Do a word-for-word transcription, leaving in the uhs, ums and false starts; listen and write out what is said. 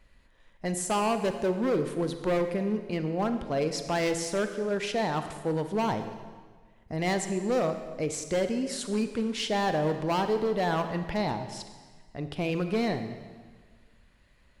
and saw that the roof was broken in one place by a circular shaft full of light. And as he looked, a steady, sweeping shadow blotted it out and passed, and came again.